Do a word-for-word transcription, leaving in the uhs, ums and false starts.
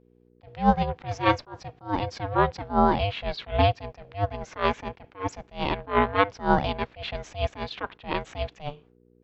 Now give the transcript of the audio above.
The building presents multiple insurmountable issues relating to building size and capacity, environmental inefficiencies, and structure and safety.